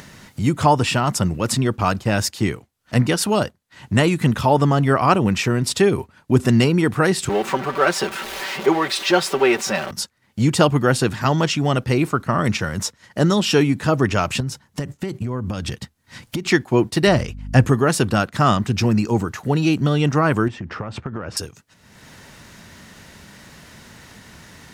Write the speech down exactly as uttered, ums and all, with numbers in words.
You call the shots on what's in your podcast queue. And guess what? Now you can call them on your auto insurance too with the Name Your Price tool from Progressive. It works just the way it sounds. You tell Progressive how much you want to pay for car insurance, and they'll show you coverage options that fit your budget. Get your quote today at Progressive dot com to join the over twenty-eight million drivers who trust Progressive.